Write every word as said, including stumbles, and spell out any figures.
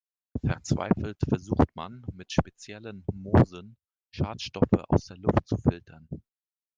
Verzweifelt versucht man, mit speziellen Moosen Schadstoffe aus der Luft zu filtern.